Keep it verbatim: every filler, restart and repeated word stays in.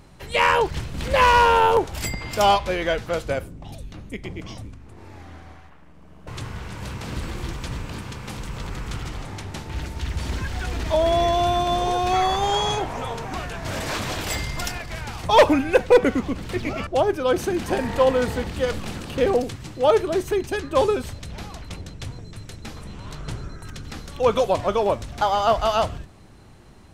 Yo! No! Oh, there you go. First death. Oh! Oh no! Why did I say ten dollars and get killed? Why did I say ten dollars? Oh, I got one! I got one! Ow! Ow! Ow! Ow!